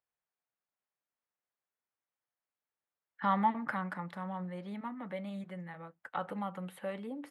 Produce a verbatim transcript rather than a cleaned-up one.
Tamam kankam, tamam vereyim ama beni iyi dinle bak. Adım adım söyleyeyim.